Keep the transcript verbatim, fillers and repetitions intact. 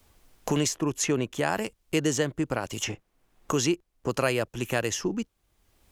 con istruzioni chiare ed esempi pratici. Così potrai applicare subito